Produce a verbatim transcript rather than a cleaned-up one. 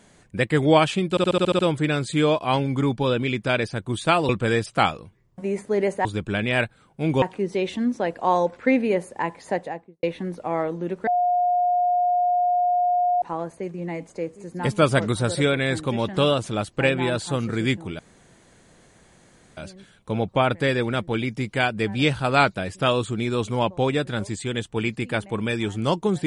de que Washington financió a un grupo de militares acusados de golpe de Estado. These latest de planear un golpe. Accusations, like all previous ac- such accusations, are ludicrous. Policy of the United States does not. Estas acusaciones, como todas las previas, son ridículas. Como parte de una política de vieja data, Estados Unidos no apoya transiciones políticas por medios no constitucionales.